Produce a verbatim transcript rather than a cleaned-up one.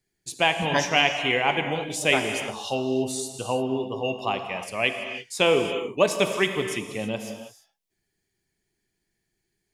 Just back on track here. I've been wanting to say this the whole, the whole, the whole podcast. All right. So, what's the frequency, Kenneth?